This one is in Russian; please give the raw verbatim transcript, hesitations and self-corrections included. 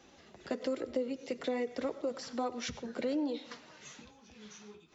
который Давид играет в Roblox бабушку Гренни.